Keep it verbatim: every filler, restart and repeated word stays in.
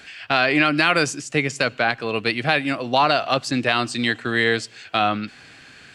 Uh, you know, now to take a step back a little bit, you've had, you know, a lot of ups and downs in your careers. Um,